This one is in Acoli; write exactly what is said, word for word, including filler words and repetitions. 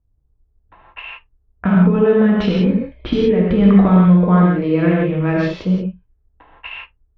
Abola matin tye latin kwan ma kwan i Lira univasiti.